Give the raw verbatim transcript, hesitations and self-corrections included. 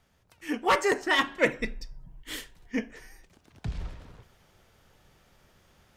What just happened?